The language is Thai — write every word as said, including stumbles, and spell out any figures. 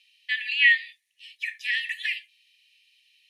รู้ยังหยุดยาวด้วย